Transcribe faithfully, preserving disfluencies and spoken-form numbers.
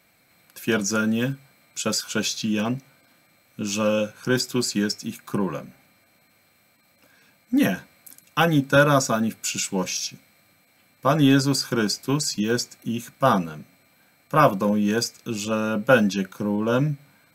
twierdzenie przez chrześcijan, że Chrystus jest ich królem. Nie, ani teraz, ani w przyszłości. Pan Jezus Chrystus jest ich Panem. Prawdą jest, że będzie królem